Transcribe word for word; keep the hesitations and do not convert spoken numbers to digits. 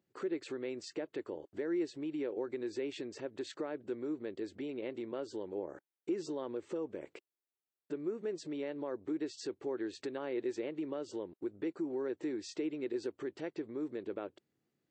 critics remain skeptical. Various media organizations have described the movement as being anti-Muslim or Islamophobic. The movement's Myanmar Buddhist supporters deny it is anti-Muslim, with Bhikkhu Warathu stating it is a protective movement about